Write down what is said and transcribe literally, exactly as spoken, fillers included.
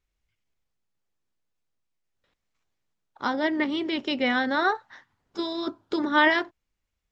अगर नहीं लेके गया ना तो तुम्हारा